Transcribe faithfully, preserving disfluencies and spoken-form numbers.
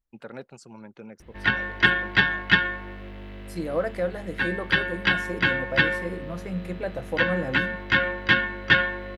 Internet en su momento en Xbox era algo bastante caro. Sí, ahora que hablas de Halo, creo que hay una serie, me parece, no sé en qué plataforma la vi,